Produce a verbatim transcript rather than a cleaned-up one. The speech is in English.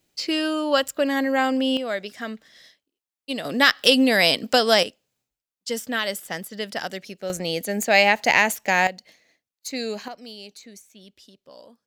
to what's going on around me, or become, you know, not ignorant, but like just not as sensitive to other people's needs. And so I have to ask God to help me to see people